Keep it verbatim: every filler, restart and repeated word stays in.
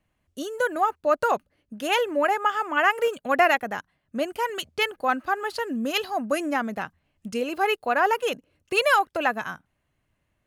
ᱤᱧ ᱫᱚ ᱱᱚᱶᱟ ᱯᱚᱛᱚᱵ ᱜᱮᱞ ᱢᱚᱬᱮ ᱢᱟᱦᱟ ᱢᱟᱲᱟᱝ ᱨᱮᱧ ᱚᱰᱟᱨ ᱟᱠᱟᱫᱟ ᱢᱮᱱᱠᱷᱟᱱ ᱢᱤᱫᱴᱟᱝ ᱠᱚᱱᱯᱷᱟᱨᱢᱮᱥᱚᱱ ᱢᱮᱞ ᱦᱚᱸ ᱵᱟᱹᱧ ᱧᱟᱢ ᱮᱫᱟ ᱾ ᱰᱮᱞᱤᱵᱷᱟᱨᱤ ᱠᱚᱨᱟᱣ ᱞᱟᱹᱜᱤᱫ ᱛᱤᱱᱟᱹᱜ ᱚᱠᱛᱚ ᱞᱟᱜᱟᱜᱼᱟ ?